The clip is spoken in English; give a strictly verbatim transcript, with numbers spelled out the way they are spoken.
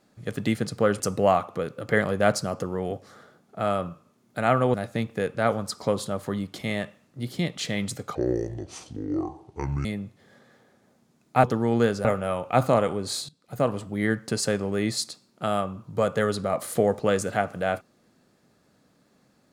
if the defensive player is a block, but apparently that's not the rule. Um, and I don't know what I think that that one's close enough where you can't you can't change the call on the floor. I mean, I mean what the rule is, I don't know. I thought it was I thought it was weird to say the least. Um, but there was about four plays that happened after.